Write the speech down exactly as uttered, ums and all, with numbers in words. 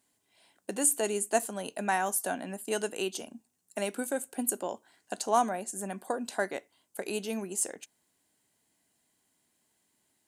But this study is definitely a milestone in the field of aging, and a proof of principle that telomerase is an important target for aging research.